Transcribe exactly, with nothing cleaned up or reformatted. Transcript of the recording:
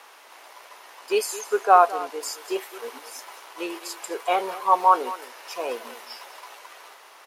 Disregarding this difference leads to enharmonic change.